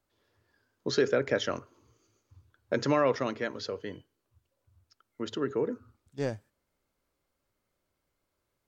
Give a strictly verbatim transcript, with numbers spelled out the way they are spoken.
We'll see if that'll catch on. And tomorrow I'll try and count myself in. Are we still recording? Yeah.